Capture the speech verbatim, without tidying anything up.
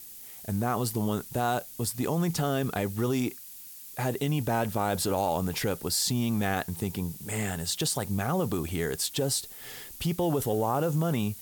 And that was the one, that was the only time I really had any bad vibes at all on the trip, was seeing that and thinking, man, it's just like Malibu here. It's just people with a lot of money